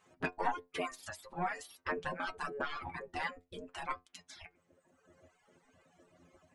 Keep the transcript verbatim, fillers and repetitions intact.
The old prince's voice and another now and then interrupted him.